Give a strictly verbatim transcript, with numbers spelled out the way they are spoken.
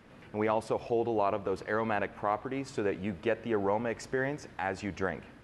And we also hold a lot of those aromatic properties so that you get the aroma experience as you drink.